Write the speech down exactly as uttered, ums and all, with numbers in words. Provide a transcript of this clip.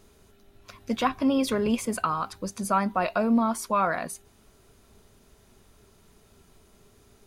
The Japanese release's art was designed by Omar Suarez.